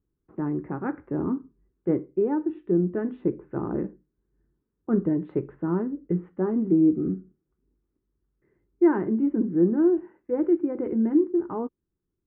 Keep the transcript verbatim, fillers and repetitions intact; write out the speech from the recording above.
dein Charakter, denn er bestimmt dein Schicksal. Und dein Schicksal ist dein Leben. Ja, in diesem Sinne, werde dir der immensen Aus